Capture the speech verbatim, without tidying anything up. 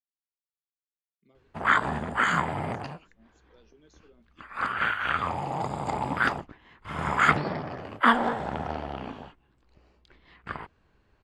Marie, la jeunesse olympique.